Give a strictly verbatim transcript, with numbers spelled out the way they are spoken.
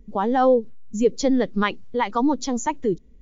Quá lâu, Diệp Trân lật mạnh, lại có một trang sách từ